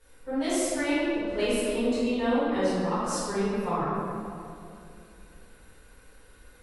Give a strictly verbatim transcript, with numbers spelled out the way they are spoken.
From this spring, the place came to be known as Rock Spring Farm.